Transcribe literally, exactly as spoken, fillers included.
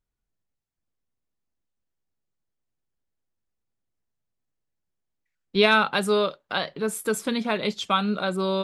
Ja, also äh, das, das finde ich halt echt spannend. Also